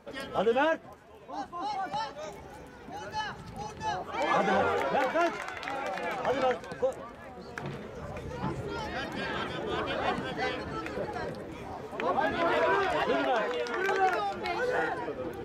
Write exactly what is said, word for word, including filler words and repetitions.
Hadi Mert. Hadi Mert. Mert kaç. Hadi Mert. Hadi Mert.